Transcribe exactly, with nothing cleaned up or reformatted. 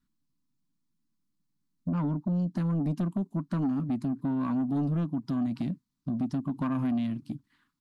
না, ওরকম তেমন বিতর্ক করতাম না। বিতর্ক আমার বন্ধুরা করতো অনেকে। তো বিতর্ক করা হয়নি আরকি।